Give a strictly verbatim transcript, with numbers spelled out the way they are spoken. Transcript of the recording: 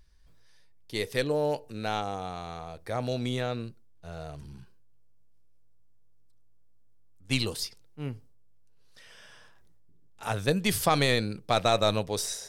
Και θέλω να κάνω μία ε, δήλωση. Mm. Αν δεν τη φάμε πατάτα όπως